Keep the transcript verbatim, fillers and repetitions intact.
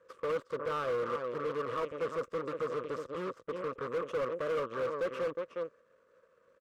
forced to die and to live in healthcare system because of disputes between provincial and federal jurisdiction.